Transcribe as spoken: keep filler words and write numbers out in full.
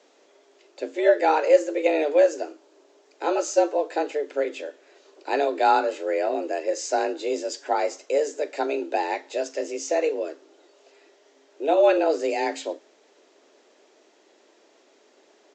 To fear God is the beginning of wisdom. I'm a simple country preacher. I know God is real and that his son, Jesus Christ, is the coming back just as he said he would. No one knows the actual